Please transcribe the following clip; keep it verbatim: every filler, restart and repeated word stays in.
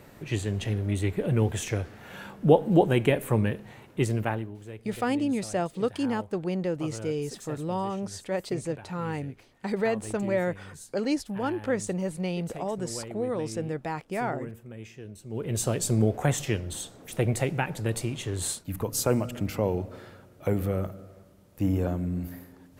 which is in chamber music, an orchestra, what, what they get from it is invaluable. You're finding yourself looking out the window these days for long stretches of time. I read somewhere at least one person has named all the squirrels in their backyard. Some more information, some more insights, some more questions, which they can take back to their teachers. You've got so much control over the, um,